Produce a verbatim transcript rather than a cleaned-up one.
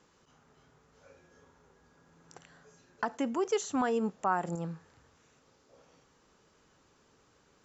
а ты будешь моим парнем